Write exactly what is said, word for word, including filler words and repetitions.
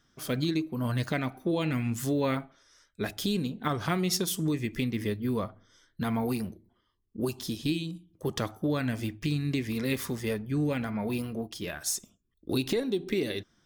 alfajiri kunaonekana kuwa na mvua, lakini Alhamisi asubuhi vipindi vya jua na mawingu. Wiki hii kutakuwa na vipindi virefu vya jua na mawingu kiasi. Weekend pia